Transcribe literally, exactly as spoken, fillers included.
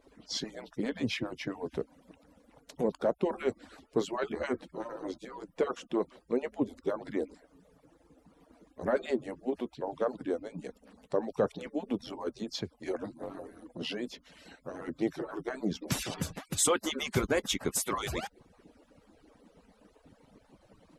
цинка или еще чего-то, вот, которые позволяют а, сделать так, что ну, не будет гангрены. Ранения будут, но гангрены нет. Потому как не будут заводиться и а, жить а, микроорганизмы. Сотни микродатчиков, встроенных